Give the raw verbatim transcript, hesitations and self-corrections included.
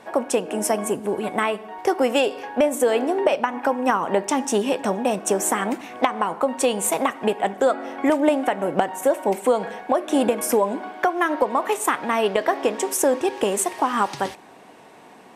công trình kinh doanh dịch vụ hiện nay. Thưa quý vị, bên dưới những bệ ban công nhỏ được trang trí hệ thống đèn chiếu sáng, đảm bảo công trình sẽ đặc biệt ấn tượng, lung linh và nổi bật giữa phố phường mỗi khi đêm xuống. Công năng của mẫu khách sạn này được các kiến trúc sư thiết kế rất khoa học và